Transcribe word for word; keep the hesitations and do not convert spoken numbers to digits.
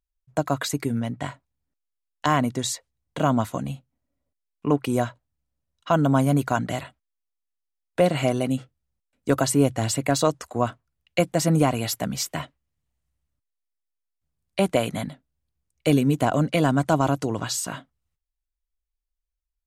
kautta kaksikymmentä. Äänitys Dramafoni. Lukija Hanna-Maija Nikander. Perheelleni, joka sietää sekä sotkua että sen järjestämistä. Eteinen, eli mitä on elämä tavaratulvassa.